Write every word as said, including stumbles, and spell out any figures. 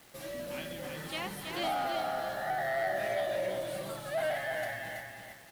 Justin.